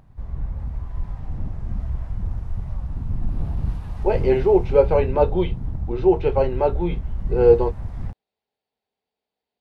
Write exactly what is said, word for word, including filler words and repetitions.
Ouais, et le jour où tu vas faire une magouille, ou le jour où tu vas faire une magouille euh, dans